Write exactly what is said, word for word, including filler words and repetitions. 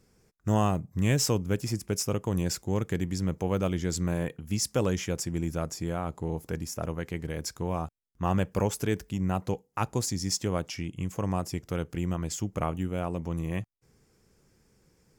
No a dnes o dvetisícpäťsto rokov neskôr, kedy by sme povedali, že sme vyspelejšia civilizácia ako vtedy staroveké Grécko a máme prostriedky na to, ako si zisťovať, či informácie, ktoré príjmame, sú pravdivé alebo nie,